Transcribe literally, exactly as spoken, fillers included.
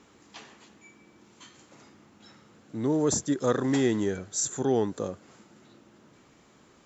новости армения с фронта